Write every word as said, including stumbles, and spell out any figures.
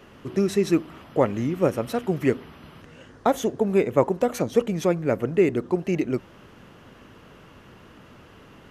đầu tư xây dựng, quản lý và giám sát công việc. Áp dụng công nghệ vào công tác sản xuất kinh doanh là vấn đề được công ty điện lực